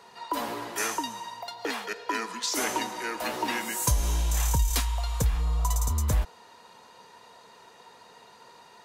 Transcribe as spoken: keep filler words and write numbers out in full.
Every second, every minute.